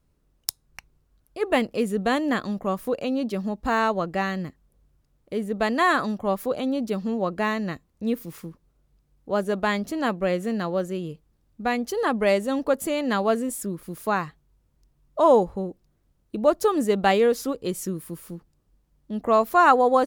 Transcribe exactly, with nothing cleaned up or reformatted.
Iban edziban na nkurɔfo ani gye ho paa wɔ Ghana. Edziban a nkurɔfo ani gye ho wɔ Ghana nye fufu. Wɔdze bankye na borɔdze na wɔdze yɛ. Bankye na borɔdze nkotsee na wɔdze siw fufu a, oho, ibotum dze bayer nso esiw fufu. Nkurɔfo a wɔwɔ